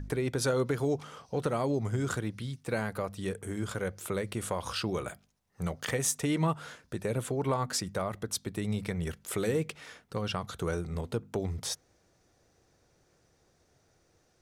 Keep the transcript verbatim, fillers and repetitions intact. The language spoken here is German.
betrieben sollen bekommen oder auch um höhere Beiträge an die höheren Pflegefachschulen. Noch kein Thema. Bei dieser Vorlage sind die Arbeitsbedingungen in der Pflege. Da ist aktuell noch der Bund